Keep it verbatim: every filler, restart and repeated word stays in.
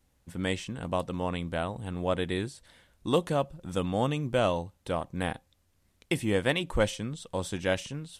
information about the Morning Bell and what it is, look up the morning bell dot net. If you have any questions or suggestions